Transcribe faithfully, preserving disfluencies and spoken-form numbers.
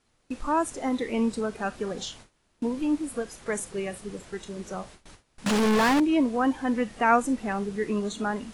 He paused to enter into a calculation, moving his lips briskly as he whispered to himself, "Between ninety and one hundred thousand pounds of your English money.